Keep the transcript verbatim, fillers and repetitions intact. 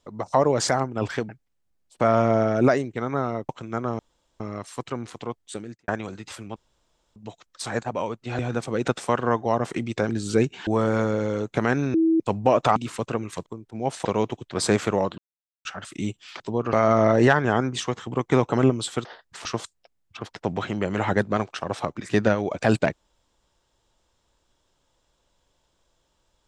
بحار واسعة من الخبرة. فلا يمكن انا أتوقع ان انا في فتره من فترات زميلتي يعني والدتي في المطبخ، كنت ساعتها بقى اوديها هدف، فبقيت اتفرج واعرف ايه بيتعمل ازاي. وكمان طبقت عندي في فتره من الفترات كنت موفر فترات وكنت بسافر واقعد مش عارف ايه اعتبر. فيعني عندي شويه خبرات كده. وكمان لما سافرت شفت شفت طباخين بيعملوا حاجات بقى انا ما كنتش اعرفها قبل كده، واكلت